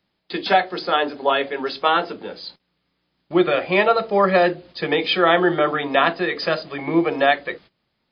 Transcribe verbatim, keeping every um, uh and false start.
to check for signs of life and responsiveness. With a hand on the forehead to make sure I'm remembering not to excessively move a neck that